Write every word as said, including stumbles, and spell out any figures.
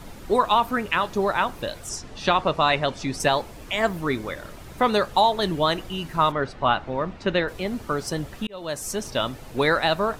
or offering outdoor outfits. Shopify helps you sell everywhere, from their all-in-one e-commerce platform to their in-person P O S system, wherever